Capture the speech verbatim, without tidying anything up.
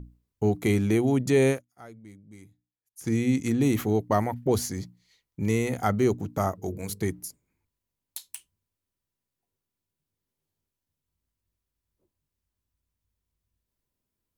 Òkè Ìléwó jẹ́ agbègbè tí ilé ìfowópamọ́ pọ̀ sí ní Abẹ́òkúta, Ogun State.